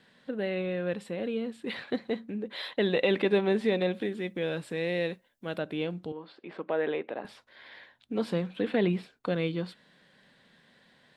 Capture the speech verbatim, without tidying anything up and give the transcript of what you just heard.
de ver series. El, el que te mencioné al principio de hacer matatiempos y sopa de letras. No sé, soy feliz con ellos.